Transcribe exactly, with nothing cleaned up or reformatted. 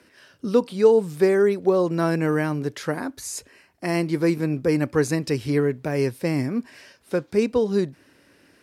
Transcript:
Look, you're very well known around the traps, and you've even been a presenter here at Bay F M. For people who